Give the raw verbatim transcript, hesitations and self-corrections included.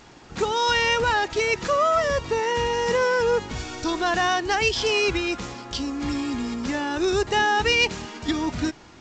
声は聞こえてる止まらない日々君に会うたびよく